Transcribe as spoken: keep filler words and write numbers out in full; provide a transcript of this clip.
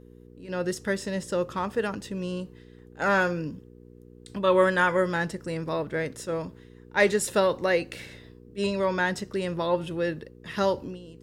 you know, this person is so confidant to me, um, but we're not romantically involved, right? So I just felt like being romantically involved would help me